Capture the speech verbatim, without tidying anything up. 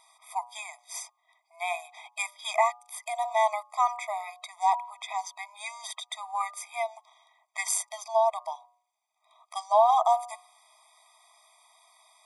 forgives. Nay, if he acts in a manner contrary to that which has been used towards him, this is laudable. The law of the